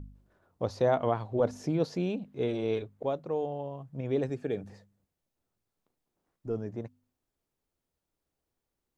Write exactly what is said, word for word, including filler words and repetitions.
O sea, vas a jugar sí o sí eh, cuatro niveles diferentes, donde tienes...